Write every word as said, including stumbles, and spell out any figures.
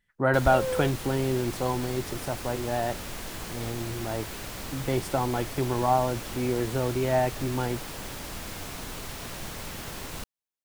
read about twin flames and soulmates and stuff like that, and like based on like numerology or zodiac, you might